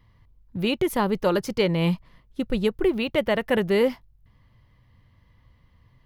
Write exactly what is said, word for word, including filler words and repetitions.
வீட்டு சாவி தொலைச்சிட்டேனே, இப்ப எப்படி வீட்ட திறக்கறது?